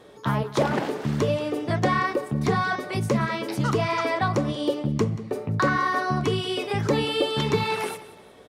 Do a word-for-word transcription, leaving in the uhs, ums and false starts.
I jumped in the bathtub, it's time to get all clean. I'll be the cleanest